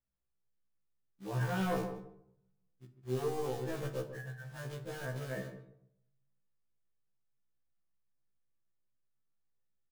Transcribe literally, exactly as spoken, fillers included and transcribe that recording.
ว้าวโอ้ได้ประสบการณ์ทางด้านพิซซ่าด้วย